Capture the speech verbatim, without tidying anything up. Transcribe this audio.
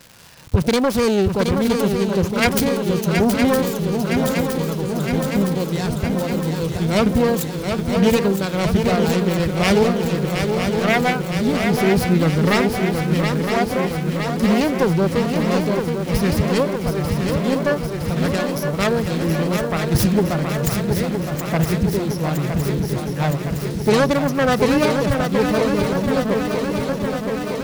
Pues tenemos el cuatro mil ochocientos H de ocho núcleos, de hasta cuatrocientos gigahercios, viene con una gráfica A M D Radeon, dieciséis gigas de RAM, quinientos doce formatos S S D para el procesamiento, para que hagan sobrados, para que sirve, para que sirve, para qué tipo de usuario. Pero luego tenemos una batería,